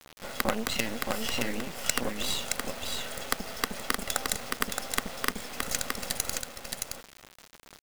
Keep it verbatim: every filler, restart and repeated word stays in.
One, two, one, two, whoops, whoops.